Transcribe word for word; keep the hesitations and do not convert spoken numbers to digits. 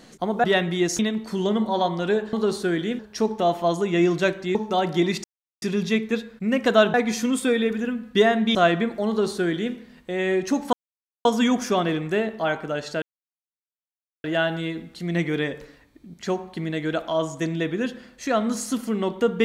Ama ben B N B S'nin kullanım alanları, onu da söyleyeyim, çok daha fazla yayılacak diye, çok daha geliştirilecektir. Ne kadar, belki şunu söyleyebilirim, B N B sahibim, onu da söyleyeyim. Ee, çok fazla yok şu an elimde arkadaşlar. Yani kimine göre çok, kimine göre az denilebilir. Şu anda sıfır nokta beş